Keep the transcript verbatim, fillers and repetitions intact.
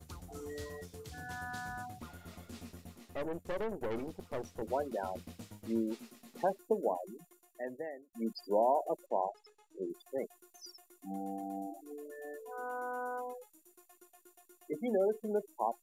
And instead of waiting to place the one down, you press the one, and then you draw across three strings. If you notice in the top